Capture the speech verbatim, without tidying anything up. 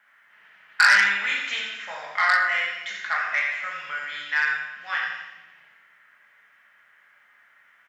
I'm waiting for Arlen to come back from Marina One.